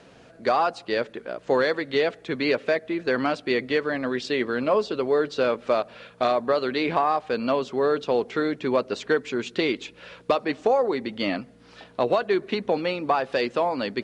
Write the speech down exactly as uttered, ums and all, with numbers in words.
God's gift. For every gift to be effective, there must be a giver and a receiver. And those are the words of uh, uh, Brother D. Hoff, and those words hold true to what the Scriptures teach. But before we begin, uh, what do people mean by faith only?